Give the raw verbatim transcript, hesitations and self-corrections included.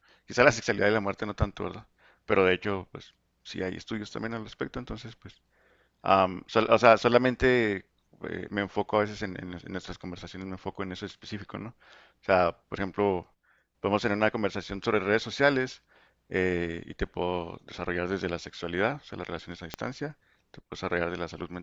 Quizá la sexualidad y la muerte no tanto, ¿verdad? Pero de hecho, pues sí hay estudios también al respecto, entonces, pues, am, sol- o sea, solamente eh, me enfoco a veces en, en- en nuestras conversaciones, me enfoco en eso específico, ¿no? O sea, por ejemplo, podemos tener una conversación sobre redes sociales eh, y te puedo desarrollar desde la sexualidad, o sea, las relaciones a distancia, te puedo desarrollar de la salud mental